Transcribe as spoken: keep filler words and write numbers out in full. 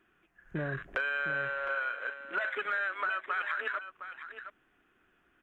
نعم. آه لكن مع الحقيقة